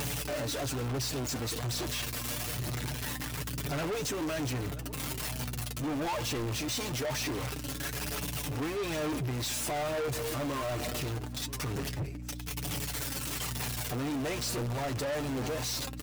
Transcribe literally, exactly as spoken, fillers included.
as, as we're listening to this passage. And I want you to imagine you're watching as you see Joshua bringing out these five Amalek kings from the cave. And then he makes them lie down in the dust.